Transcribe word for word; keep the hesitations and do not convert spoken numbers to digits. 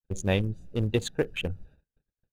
his name in description.